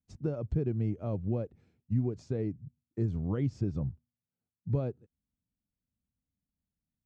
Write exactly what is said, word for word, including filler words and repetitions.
the epitome of what you would say is racism. But